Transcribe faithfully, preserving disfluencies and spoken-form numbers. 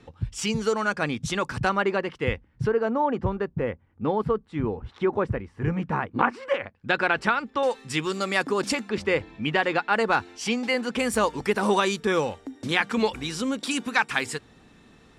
心臓の中に血の塊ができて、それが脳に飛んでって脳卒中を引き起こしたりするみたい。マジで？だからちゃんと自分の脈をチェックして、乱れがあれば心電図検査を受けた方がいいとよ。脈もリズムキープが大切。